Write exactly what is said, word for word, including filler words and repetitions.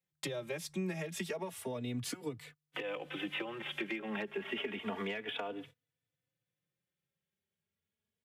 Der Westen hält sich aber vornehm zurück. Der Oppositionsbewegung hätte es sicherlich noch mehr geschadet,